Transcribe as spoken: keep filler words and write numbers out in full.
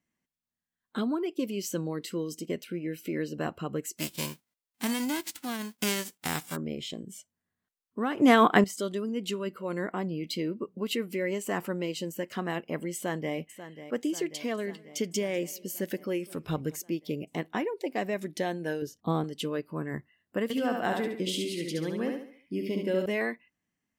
I want to give you some more tools to get through your fears about public speaking. And the next one is affirmations. Right now, I'm still doing the Joy Corner on YouTube, which are various affirmations that come out every Sunday. Sunday but these Sunday, are tailored Sunday, today Sunday, specifically Sunday, for public Sunday. speaking, and I don't think I've ever done those on the Joy Corner. But if, if you have other issues you're dealing with, you can go there